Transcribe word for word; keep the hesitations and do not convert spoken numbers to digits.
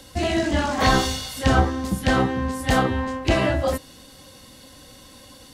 Do you know how? Snow, snow, snow, beautiful.